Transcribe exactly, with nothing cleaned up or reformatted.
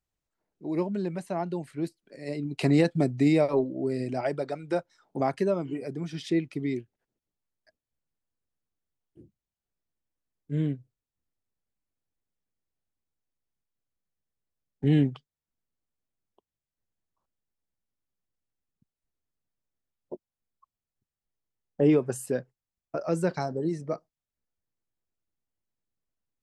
ورغم اللي مثلا عندهم فلوس، آه، امكانيات ماديه ولاعيبه جامده، ومع كده ما بيقدموش الشيء الكبير. امم. امم. ايوه بس قصدك على باريس بقى.